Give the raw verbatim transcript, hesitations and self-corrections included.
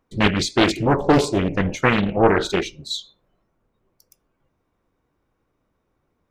may be spaced more closely than train order stations.